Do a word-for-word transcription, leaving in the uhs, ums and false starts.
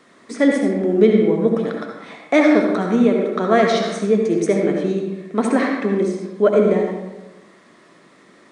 مسلسل ممل ومقلق، آخر قضية من قضايا الشخصيات اللي مساهمة فيه مصلحة تونس وإلا